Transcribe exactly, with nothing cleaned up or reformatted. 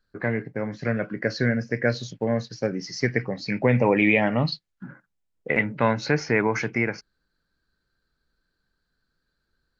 el cambio que te va a mostrar en la aplicación, en este caso, supongamos que está a diecisiete con cincuenta bolivianos. Entonces, eh, vos retiras